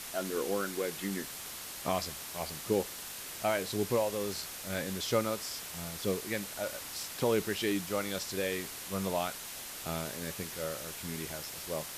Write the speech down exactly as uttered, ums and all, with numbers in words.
under Orrin Webb Junior Awesome, awesome, cool. All right, so we'll put all those uh, in the show notes. Uh, so again, I totally appreciate you joining us today. Learned a lot, uh, and I think our, our community has as well.